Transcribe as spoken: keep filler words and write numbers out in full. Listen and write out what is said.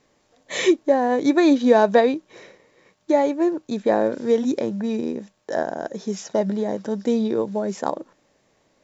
ya even if you are very ya even if you are really angry with uh his family I don't think you will voice out